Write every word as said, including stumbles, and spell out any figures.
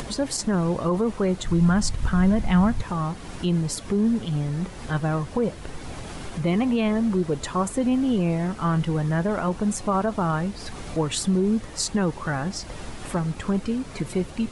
of snow over which we must pilot our top in the spoon end of our whip. Then again we would toss it in the air onto another open spot of ice or smooth snow crust from twenty to fifty